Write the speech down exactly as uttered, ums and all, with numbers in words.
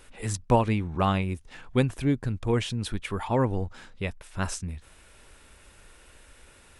His body writhed, went through contortions which were horrible, yet fascinating.